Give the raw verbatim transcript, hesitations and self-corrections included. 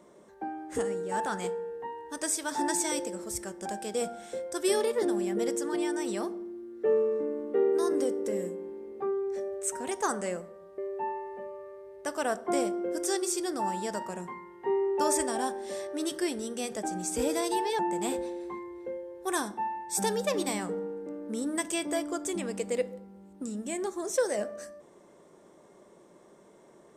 やだね。私は話し相手が欲しかっただけで、飛び降りるのをやめるつもりはないよ。なんでって、疲れたんだよ。だからって普通に死ぬのは嫌だから、どうせなら醜い人間たちに盛大に目をってね。ほら下見てみなよ。みんな携帯こっちに向けてる。人間の本性だよ。